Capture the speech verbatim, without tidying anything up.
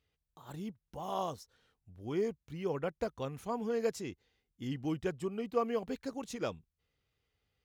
আরে বাস! বইয়ের প্রি অর্ডারটা কনফার্ম হয়ে গেছে! এই বইটার জন্যই তো আমি অপেক্ষা করছিলাম।